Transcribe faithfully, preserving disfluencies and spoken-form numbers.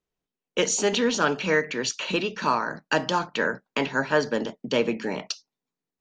It centers on characters Katie Carr, a doctor, and her husband, David Grant.